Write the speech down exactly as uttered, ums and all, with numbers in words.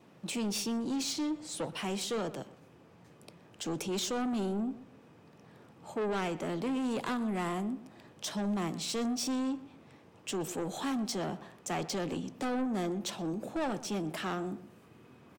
俊兴医师所拍摄的。主题说明：户外的绿意盎然，充满生机，祝福患者在这里都能重获健康。